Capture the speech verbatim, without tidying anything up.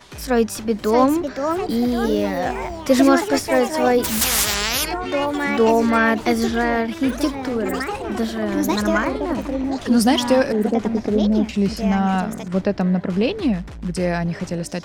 строить себе дом, строить себе дом и дом. Ты же можешь построить свой дома. дома. Это же архитектура. Это же ну, знаешь, нормально. Ну, знаешь, что ребята, которые научились на вот этом направлении, где они хотели стать